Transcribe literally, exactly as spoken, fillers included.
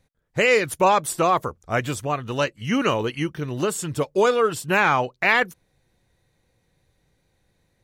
Hey, it's Bob Stauffer. I just wanted to let you know that you can listen to Oilers Now ad